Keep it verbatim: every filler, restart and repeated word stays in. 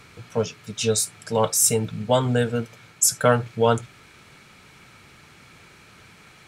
the project. It just sent one level, the current one